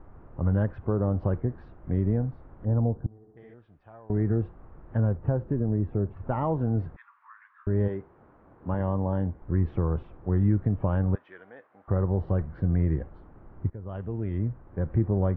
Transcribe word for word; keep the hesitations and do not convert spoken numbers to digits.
I'm an expert on psychics, mediums, animal communicators, and tarot readers, and I've tested and researched thousands in order to create my online resource where you can find legitimate, incredible psychics and mediums. Because I believe that people like